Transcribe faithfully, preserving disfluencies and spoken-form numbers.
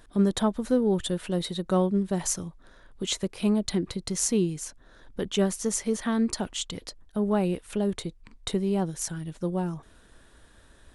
On the top of the water floated a golden vessel, which the king attempted to seize, but just as his hand touched it, away it floated to the other side of the well.